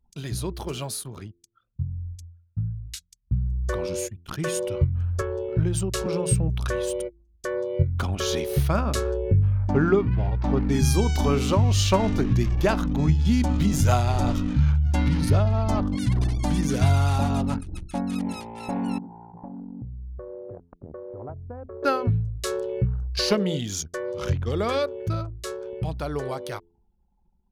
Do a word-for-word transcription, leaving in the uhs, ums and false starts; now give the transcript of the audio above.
Les autres gens sourient. Quand je suis triste, les autres gens sont tristes. Quand j'ai faim, le ventre des autres gens chante des gargouillis bizarres. Bizarre, bizarre. Sur la tête, chemise rigolote, pantalon à carreaux.